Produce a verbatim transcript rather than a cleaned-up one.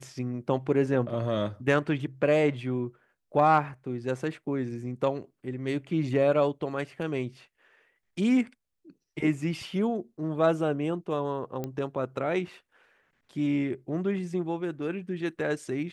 Sim, então, por exemplo, Aham. dentro de prédio, quartos, essas coisas. Então, ele meio que gera automaticamente. E existiu um vazamento há, há um tempo atrás que um dos desenvolvedores do G T A seis